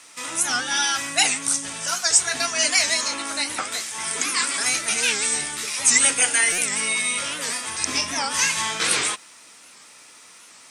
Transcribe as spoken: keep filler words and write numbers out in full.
Salah. Eh, sampai seragam ini, ini, ini, ini, naik, naik, naik, naik, silakan naik.